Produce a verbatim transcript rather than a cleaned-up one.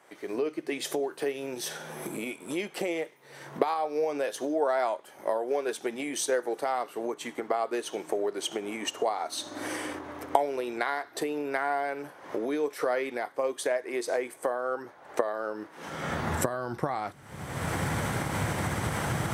You can look at these fourteens. You, you can't buy one that's wore out or one that's been used several times for what you can buy this one for that's been used twice. Only nineteen nine wheel trade. Now, folks, that is a firm, firm, firm price.